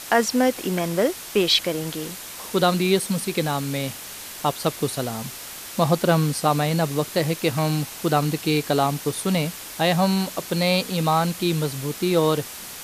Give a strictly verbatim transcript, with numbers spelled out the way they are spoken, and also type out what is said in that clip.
عظمت ایمینول پیش کریں گے۔ خداوند یسوع مسیح کے نام میں آپ سب کو سلام۔ محترم سامعین، اب وقت ہے کہ ہم خداوند کے کلام کو سنیں۔ آئے ہم اپنے ایمان کی مضبوطی اور